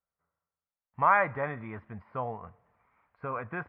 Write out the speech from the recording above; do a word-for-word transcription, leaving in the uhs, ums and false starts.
My identity has been stolen. So at this